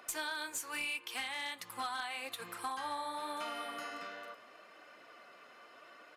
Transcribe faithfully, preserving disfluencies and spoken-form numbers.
Reasons we can't quite recall.